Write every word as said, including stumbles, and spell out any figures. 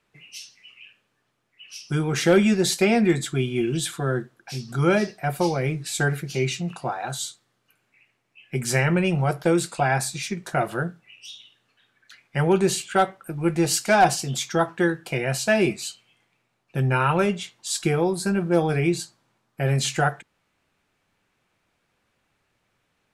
We will show you the standards we use for a good F O A certification class, examining what those classes should cover, and we'll, we'll discuss instructor K S As, the knowledge, skills, and abilities that instructors